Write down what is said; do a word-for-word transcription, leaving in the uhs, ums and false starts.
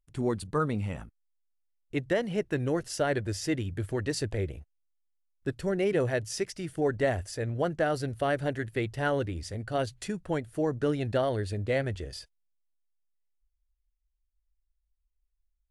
towards Birmingham. It then hit the north side of the city before dissipating. The tornado had sixty-four deaths and one thousand five hundred fatalities and caused two point four billion dollars in damages.